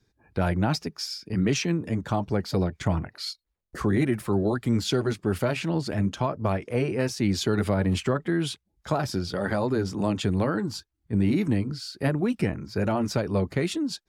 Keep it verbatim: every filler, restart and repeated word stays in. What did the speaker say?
diagnostics, emission, and complex electronics. Created for working service professionals and taught by A S E-certified instructors, classes are held as lunch and learns in the evenings and weekends at on-site locations